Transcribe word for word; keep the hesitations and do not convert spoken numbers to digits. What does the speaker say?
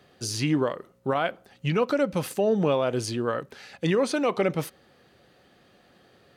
zero, right? You're not going to perform well at a zero. And you're also not going to perform